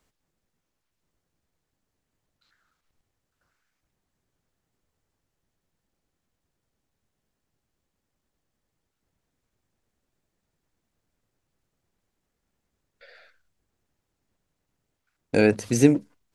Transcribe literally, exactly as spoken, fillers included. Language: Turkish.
Evet, bizim